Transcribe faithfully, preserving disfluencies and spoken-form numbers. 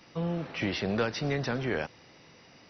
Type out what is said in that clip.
举行的青年讲解